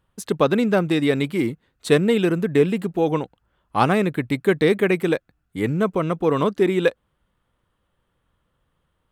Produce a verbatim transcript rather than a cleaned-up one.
August பதினைந்தாம் தேதி அன்னிக்கு சென்னையில இருந்து டெல்லிக்கு போகணும், ஆனா எனக்கு டிக்கெட்டே கிடைக்கல, என்ன பண்ணப் போறேனோ தெரியல.